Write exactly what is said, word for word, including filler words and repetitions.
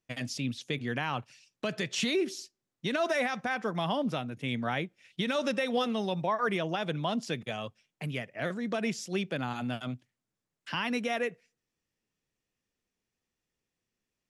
seems figured out. But the Chiefs, you know, they have Patrick Mahomes on the team, right? You know that they won the Lombardi eleven months ago, and yet everybody's sleeping on them. Kind of get it.